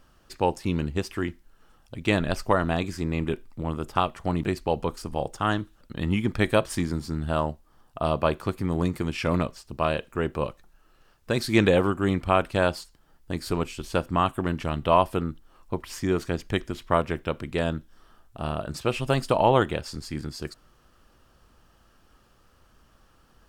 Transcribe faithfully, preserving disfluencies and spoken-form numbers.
baseball team in history. Again, Esquire magazine named it one of the top twenty baseball books of all time. And you can pick up Seasons in Hell uh, by clicking the link in the show notes to buy it. Great book. Thanks again to Evergreen Podcast. Thanks so much to Seth Mockerman, John Dauphin. Hope to see those guys pick this project up again. Uh, and special thanks to all our guests in Season six.